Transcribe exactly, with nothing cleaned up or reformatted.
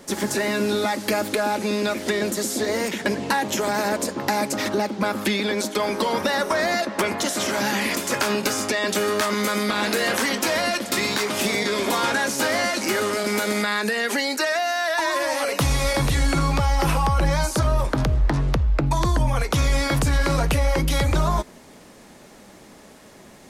To pretend like I've got nothing to say, and I try to act like my feelings don't go that way. But just try to understand you're on my mind every day. Do you hear what I say? You're on my mind every day.